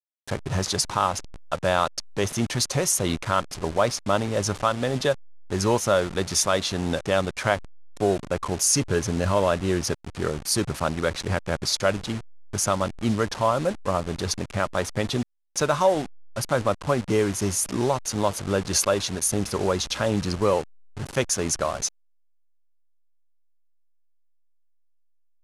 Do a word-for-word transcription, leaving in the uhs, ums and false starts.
In fact, it has just passed about best interest tests, so you can't sort of waste money as a fund manager. There's also legislation down the track for what they call S I P Rs, and the whole idea is that if you're a super fund, you actually have to have a strategy for someone in retirement rather than just an account-based pension. So the whole, I suppose my point there is there's lots and lots of legislation that seems to always change as well. It affects these guys.